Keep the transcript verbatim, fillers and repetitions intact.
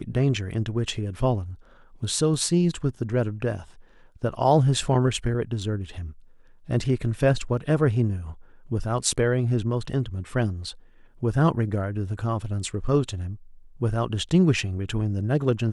danger into which he had fallen, was so seized with the dread of death that all his former spirit deserted him, and he confessed whatever he knew, without sparing his most intimate friends, without regard to the confidence reposed in him, without distinguishing between the negligence